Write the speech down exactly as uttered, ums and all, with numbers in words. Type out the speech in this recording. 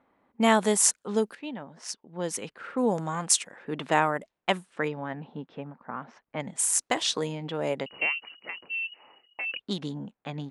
Now, this Locrinos was a cruel monster who devoured everyone he came across and especially enjoyed eating any